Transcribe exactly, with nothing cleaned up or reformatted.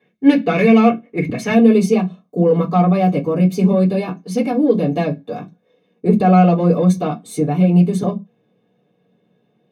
Nyt tarjolla on yhtä säännöllisiä kulmakarva- ja tekoripsihoitoja sekä huulten täyttöä. Yhtä lailla voi ostaa syvähengitysoppi.